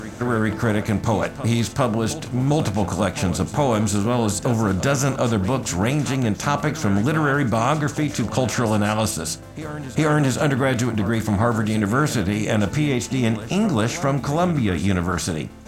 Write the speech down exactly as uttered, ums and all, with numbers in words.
literary critic and poet. He's published multiple collections of poems as well as over a dozen other books ranging in topics from literary biography to cultural analysis. He earned his undergraduate degree from Harvard University and a P H D in English from Columbia University.